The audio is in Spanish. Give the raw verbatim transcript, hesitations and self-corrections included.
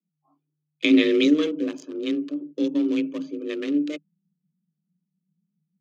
En el mismo emplazamiento hubo muy posiblemente